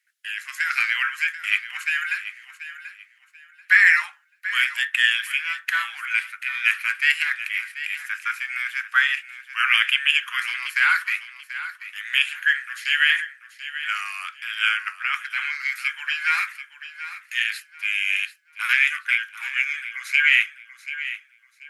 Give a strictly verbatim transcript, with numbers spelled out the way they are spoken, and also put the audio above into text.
Eso sí, o sea, digo, es imposible, imposible, imposible, pero, pues de que al fin y al cabo la, la estrategia que, que se está haciendo en ese país, bueno, aquí en México eso no se hace, en México inclusive la, la, los problemas que tenemos de inseguridad, este, ha hecho que el gobierno inclusive, inclusive